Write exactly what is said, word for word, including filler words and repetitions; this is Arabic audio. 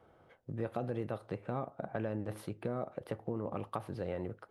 بقدر ضغطك على نفسك تكون القفزة، يعني